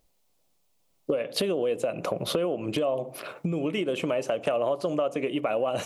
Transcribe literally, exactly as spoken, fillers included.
对，这个我也赞同，所以我们就要努力的去买彩票，然后中到这个一百万，